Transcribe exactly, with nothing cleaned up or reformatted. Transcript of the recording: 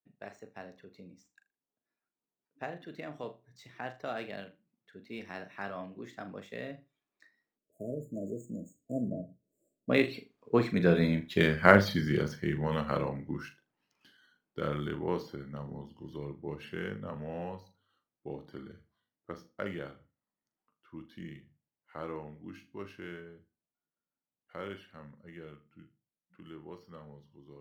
بحث پرتوتی نیست. پرتوتی هم خب حتی اگر توتی حرام گوشت هم باشه خارج نجس نیست، اما ما یک حکمی داریم که هر چیزی از حیوان حرام گوشت در لباس نمازگزار باشه نماز باطله. پس اگر توتی حرام گوشت باشه، پرش هم اگر تو, تو لباس نمازگزار